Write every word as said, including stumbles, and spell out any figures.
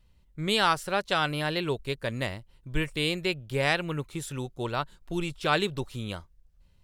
में आसरा चाह्‌ने आह्‌ले लोकें कन्नै ब्रिटेन दे गैर-मनुक्खी सलूक कोला पूरी चाल्ली दुखी आं।